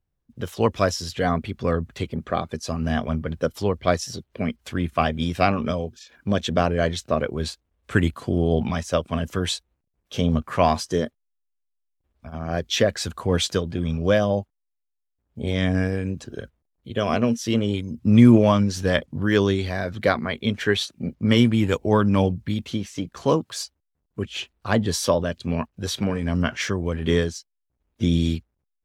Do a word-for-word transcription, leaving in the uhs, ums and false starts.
the floor price is down. People are taking profits on that one, but the floor price is zero point three five E T H. I don't know much about it. I just thought it was pretty cool myself when I first came across it. Uh, checks, of course, still doing well. And, uh, you know, I don't see any new ones that really have got my interest. Maybe the ordinal B T C cloaks, which I just saw that tomorrow, this morning. I'm not sure what it is. The